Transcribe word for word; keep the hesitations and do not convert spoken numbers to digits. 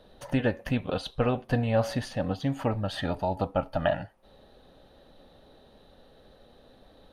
Les directives per obtenir els sistemes d'informació del departament.